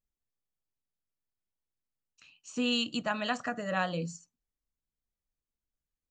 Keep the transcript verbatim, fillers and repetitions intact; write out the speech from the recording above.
Sí, y también las catedrales.